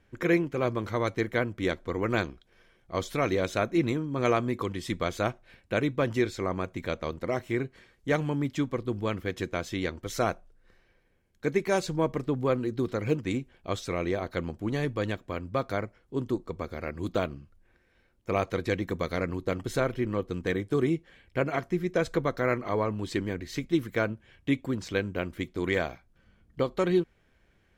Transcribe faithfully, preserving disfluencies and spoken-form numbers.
kering telah mengkhawatirkan pihak berwenang. Australia saat ini mengalami kondisi basah dari banjir selama tiga tahun terakhir yang memicu pertumbuhan vegetasi yang pesat. Ketika semua pertumbuhan itu terhenti, Australia akan mempunyai banyak bahan bakar untuk kebakaran hutan. Telah terjadi kebakaran hutan besar di Northern Territory dan aktivitas kebakaran awal musim yang signifikan di Queensland dan Victoria. doktor Hill